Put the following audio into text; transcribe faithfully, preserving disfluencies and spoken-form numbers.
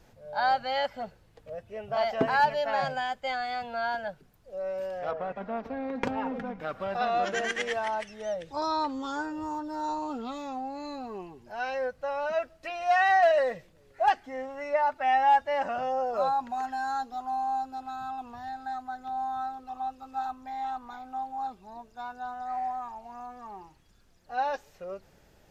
ਆ ਵੇਖ ਆ ਵੀ ਮੈਂ ਲੈ ਤੇ ਆਇਆ ਨਾਲ ਓ ਮਾਨੋ ਨਾ ਆਏ ਤਾਂ ਉੱਠੀਏ ਓ ਕਿਰਿਆ ਪੈਰਾ ਤੇ ਹੋ ਓ ਮਨਾ ਦਲੋਂ ਨਾਲ ਮੈਂ ਨਾ ਮਨੋ ਦਲੋਂ ਨਾ ਮੈਂ ਮੈਨੂੰ ਸੋਤਾ ਨਾ ਆ ਸੁਤ